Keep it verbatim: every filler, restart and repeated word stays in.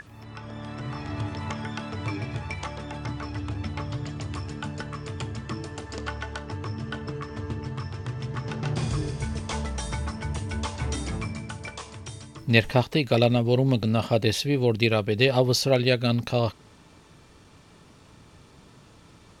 Ներքախտի գալանավորումը կնախադեсվի, որ դիրապետի ավստրալիական քաղաք